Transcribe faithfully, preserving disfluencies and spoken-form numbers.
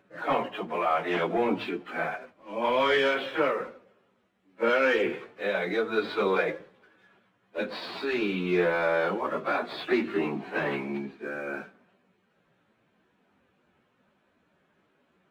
Comfortable out here, won't you, Pat? Oh, yes, sir. Very. Yeah, give this a lick. Let's see, uh, what about sleeping things? Uh...